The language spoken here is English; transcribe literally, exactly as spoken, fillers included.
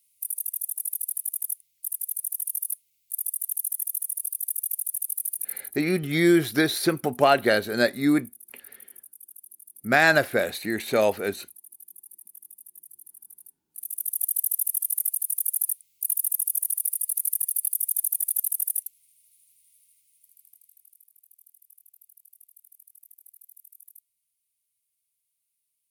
That you'd use this simple podcast and that you would manifest yourself as